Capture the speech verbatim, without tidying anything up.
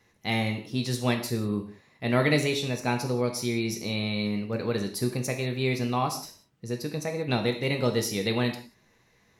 and he just went to an organization that's gone to the World Series in what what is it, two consecutive years and lost? Is it two consecutive? No, they, they didn't go this year. They went